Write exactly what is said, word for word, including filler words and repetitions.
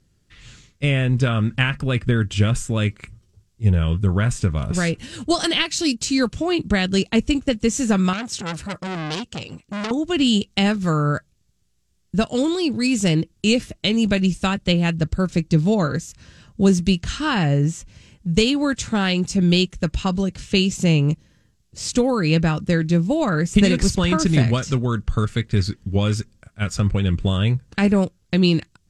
and um, act like they're just like, you know, the rest of us. Right. Well, and actually, to your point, Bradley, I think that this is a monster of her own making. Nobody ever, the only reason, if anybody thought they had the perfect divorce, was because they were trying to make the public-facing story about their divorce. Can that you it explain was to me what the word perfect is was at some point implying? I don't, I mean,